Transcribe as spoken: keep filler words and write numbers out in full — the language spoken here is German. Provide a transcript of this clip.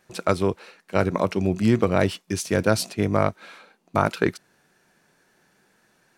Also gerade im Automobilbereich ist ja das Thema Matrix